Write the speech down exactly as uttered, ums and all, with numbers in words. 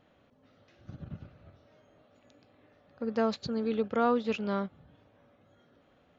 когда установили браузер на